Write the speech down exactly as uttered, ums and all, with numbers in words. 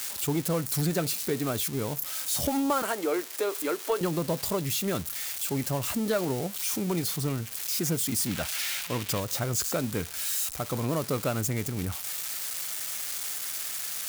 종이타월 두세 장씩 빼지 마시고요. 손만 한 열 번 정도 더 털어주시면 종이타월 한 장으로 충분히 손을 씻을 수 있습니다. 오늘부터 작은 습관들 바꿔보는 건 어떨까 하는 생각이 드는군요.